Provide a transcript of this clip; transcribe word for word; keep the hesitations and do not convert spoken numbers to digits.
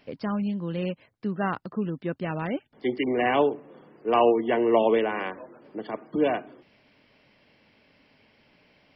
အကြောင်းရင်းကိုလည်းသူကအခုလိုပြောပြပါတယ်။จริงๆแล้วเรายังรอเวลานะครับเพื่อ